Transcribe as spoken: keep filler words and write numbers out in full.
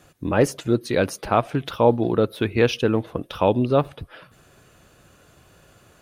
Meist wird sie als Tafeltraube oder zur Herstellung von Traubensaft